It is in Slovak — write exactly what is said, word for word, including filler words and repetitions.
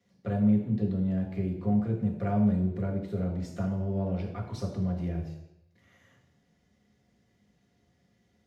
premietnuté do nejakej konkrétnej právnej úpravy, ktorá by stanovovala, že ako sa to má diať.